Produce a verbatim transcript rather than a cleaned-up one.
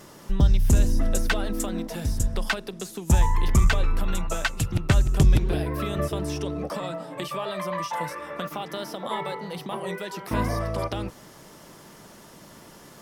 Manifest, es war ein Funny-Test, doch heute bist du weg, ich bin bald coming back, ich bin bald coming back. vierundzwanzig Stunden Call, ich war langsam gestresst, mein Vater ist am Arbeiten, ich mach irgendwelche Quests, doch dank